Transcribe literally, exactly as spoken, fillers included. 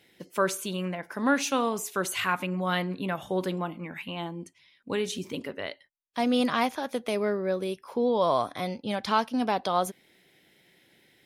first seeing their commercials, first having one, you know, holding one in your hand. What did you think of it? I mean, I thought that they were really cool. And, you know, talking about dolls,